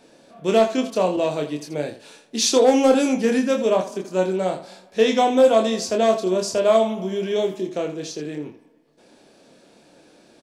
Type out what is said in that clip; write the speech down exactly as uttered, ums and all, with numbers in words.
bırakıp da Allah'a gitmek. İşte onların geride bıraktıklarına Peygamber aleyhissalatu vesselam buyuruyor ki kardeşlerim,